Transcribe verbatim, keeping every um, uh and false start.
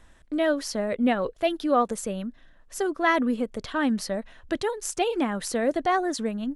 No, sir, no, thank you all the same. So glad we hit the time, sir, but don't stay now, sir, the bell is ringing.